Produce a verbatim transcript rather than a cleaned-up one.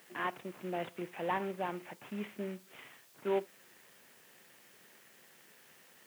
Atem zum Beispiel verlangsamen, vertiefen. So